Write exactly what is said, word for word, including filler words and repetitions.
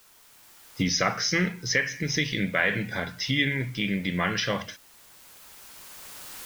Die Sachsen setzten sich in beiden Partien gegen die Mannschaft